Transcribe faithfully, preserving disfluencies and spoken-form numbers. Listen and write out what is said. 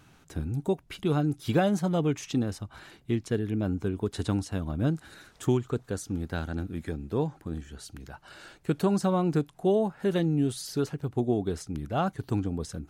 같은 꼭 필요한 기간 산업을 추진해서 일자리를 만들고 재정 사용하면 좋을 것 같습니다라는 의견도 보내주셨습니다. 교통 상황 듣고 헤드라인 뉴스 살펴보고 오겠습니다. 교통정보센터